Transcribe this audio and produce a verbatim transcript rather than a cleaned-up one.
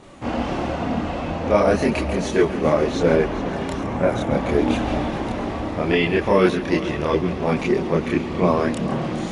but I think it can still fly, so that's quite good. I mean, if I was a pigeon, I wouldn't like it if I couldn't fly.